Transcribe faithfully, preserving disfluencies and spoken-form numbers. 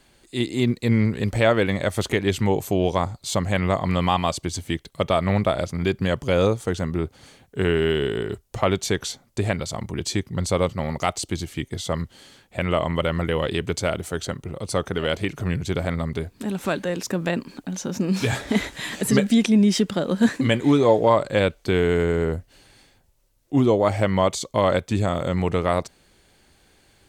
en, en, en pærevælling af forskellige små fora, som handler om noget meget, meget specifikt. Og der er nogen, der er sådan lidt mere brede, for eksempel øh, politics, det handler så om politik, men så er der nogle ret specifikke, som handler om, hvordan man laver æbletærte, for eksempel. Og så kan det være et helt community, der handler om det. Eller folk, der elsker vand. Altså sådan, ja. altså men, virkelig nichebredt. Men udover at, øh, udover at have mods, og at de her moderat